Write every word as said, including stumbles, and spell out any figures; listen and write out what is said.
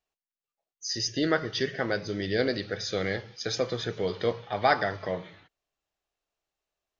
Si stima che circa mezzo milione di persone sia stato sepolto a Vagan'kov.